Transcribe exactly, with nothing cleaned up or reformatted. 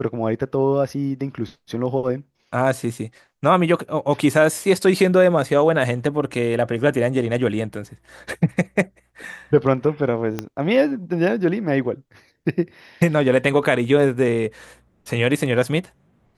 pero como ahorita todo así de inclusión lo joden. Ah, sí, sí. No, a mí yo, o, o quizás sí estoy siendo demasiado buena gente porque la película tiene a Angelina Jolie, entonces. De pronto, pero pues a mí Angelina Jolie me da igual. No, yo le tengo cariño desde señor y señora Smith.